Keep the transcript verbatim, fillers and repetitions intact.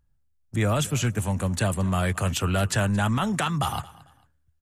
Vi har også forsøgt at få en kommentar fra Marie Consolata Namangamba.